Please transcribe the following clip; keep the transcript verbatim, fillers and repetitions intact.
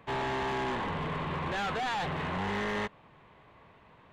Now that